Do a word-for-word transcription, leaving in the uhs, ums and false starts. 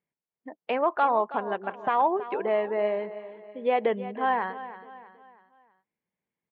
Em có coi một Hình Lật Mặt Xấu, chủ đề về gia đình thôi à.